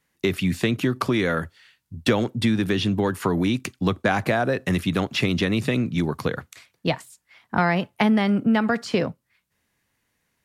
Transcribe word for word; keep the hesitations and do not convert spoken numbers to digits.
If you think you're clear, don't do the vision board for a week. Look back at it. And if you don't change anything, you were clear. Yes. All right. And then number two,